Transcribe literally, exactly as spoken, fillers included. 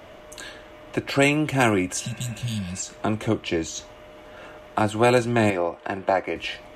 The train carried sleeping cars and coaches, as well as mail and baggage.